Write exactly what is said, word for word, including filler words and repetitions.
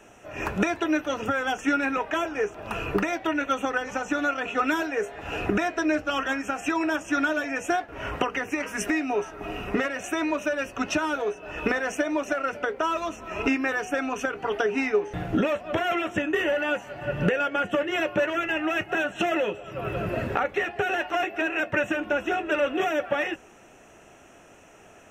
de todas nuestras federaciones locales, de todas nuestras organizaciones regionales, de toda nuestra organización nacional A I D E S E P, porque sí existimos. Merecemos ser escuchados, merecemos ser respetados y merecemos ser protegidos. Los pueblos indígenas de la Amazonía peruana no están solos. Aquí está la COICA en representación de los nueve países.